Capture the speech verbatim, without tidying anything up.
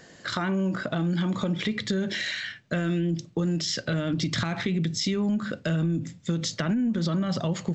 krank, ähm, haben Konflikte. Ähm, und äh, die tragfähige Beziehung ähm, wird dann besonders aufgerufen,